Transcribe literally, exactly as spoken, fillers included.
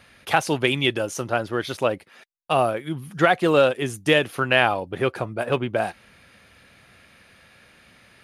Castlevania does sometimes, where it's just like, uh, Dracula is dead for now, but he'll come back. He'll be back.